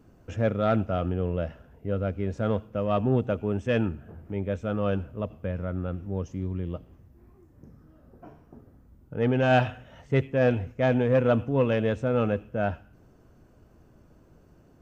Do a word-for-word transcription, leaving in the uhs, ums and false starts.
Jos Herra antaa minulle jotakin sanottavaa muuta kuin sen, minkä sanoin Lappeenrannan vuosijuhlilla, niin minä sitten käännyin Herran puoleen ja sanon, että